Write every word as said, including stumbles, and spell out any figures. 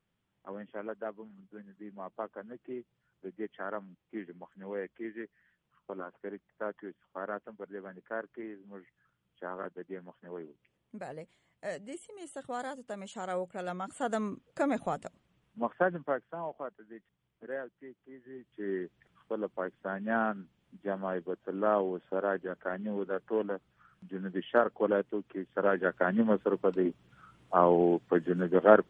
او ان شاء الله دا به دوی نه دی موافقه نه کی د دې چاره کیږي مخنیوي کیږي خپل عسکري اطلاعات او استخبارات هم پر دې باندې کار کوي زموږ چې هغه د دې مخنیوي وکړي. بله د سیمې استخباراتو ته اشاره وکړه، مقصد کومه خواته؟ مقصد پاکستان خواته دی راځي چې خپل پاکستانیان جماع بیت الله او سراج حقانی او د ټول جنوبي شرق ولایتو کې سراج حقانی مصرف دی او په جنوبي غرب